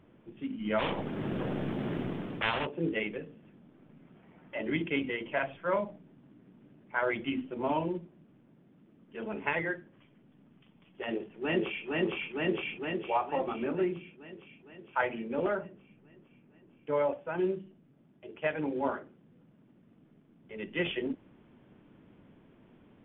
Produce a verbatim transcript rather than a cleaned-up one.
the C E O, Allison Davis, Enrique De Castro, Harry D. Simone, Dylan Haggard, Dennis Lynch, Lynch, Lynch, Lynch, Wafoma Millie, Lynch, Lynch, Heidi Miller, Doyle Simmons, and Kevin Warren. In addition,